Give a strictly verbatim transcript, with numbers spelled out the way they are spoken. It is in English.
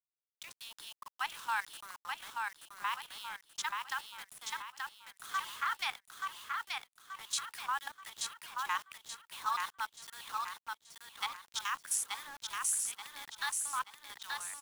Quite hard, quite hard, raggedy, jumped up and jumped up and caught habit, caught habit, and she caught up and she caught up and she held him up to the held him up to the door. Then Jack said, Jack said, and unlocked the door.